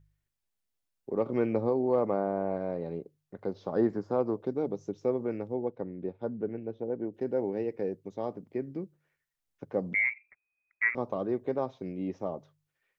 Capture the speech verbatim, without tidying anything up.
ورغم ان هو ما يعني ما كانش عايز يساعده وكده، بس بسبب ان هو كان بيحب منة شلبي وكده، وهي كانت مساعدة جده، فكان بيضغط عليه وكده عشان يساعده.